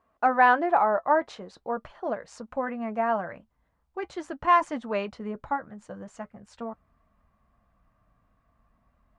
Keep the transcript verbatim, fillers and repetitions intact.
Around it are arches or pillars supporting a gallery, which is the passageway to the apartments of the second story.